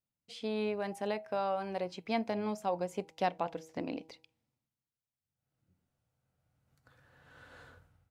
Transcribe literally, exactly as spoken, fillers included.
Și înțeleg că în recipiente nu s-au găsit chiar patru sute de mililitri.